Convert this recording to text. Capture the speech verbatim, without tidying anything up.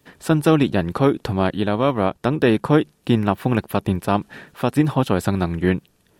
新州獵人區同埋 Illawarra 等地區建立風力發電站，發展可再生能源。